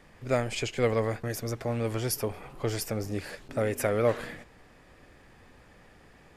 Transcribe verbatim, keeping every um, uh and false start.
Wybrałem ścieżki rowerowe, bo jestem zapalonym rowerzystą. Korzystam z nich prawie cały rok.